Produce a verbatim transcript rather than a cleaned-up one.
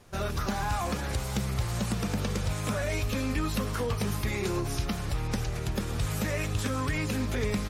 The crowd, breaking news from courts and fields, victories and big